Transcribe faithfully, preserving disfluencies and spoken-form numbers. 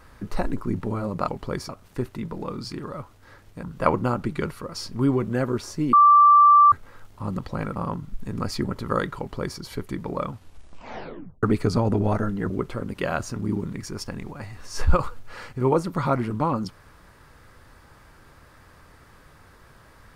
It technically boil about a place about fifty below zero, and that would not be good for us. We would never see on the planet um, unless you went to very cold places, fifty below, because all the water in your would turn to gas and we wouldn't exist anyway. So if it wasn't for hydrogen bonds,